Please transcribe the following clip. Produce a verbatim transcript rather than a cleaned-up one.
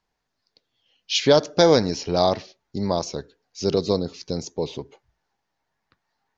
Świat pełen jest larw i masek zrodzonych w ten sposób.